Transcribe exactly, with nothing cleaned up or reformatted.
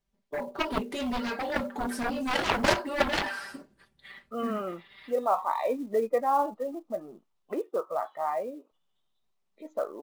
Cũng không thể tin được là có một cuộc sống dưới lòng đất luôn á. Ừ, nhưng mà phải đi cái đó tới lúc mình biết được là cái cái sự